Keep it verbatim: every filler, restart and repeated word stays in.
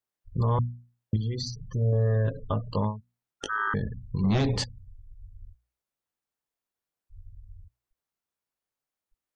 Non, juste euh, attends une minute.